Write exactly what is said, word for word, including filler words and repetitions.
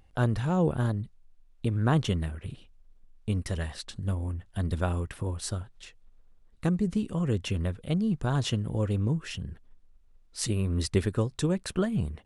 and how an imaginary interest known and devout for such can be the origin of any passion or emotion seems difficult to explain.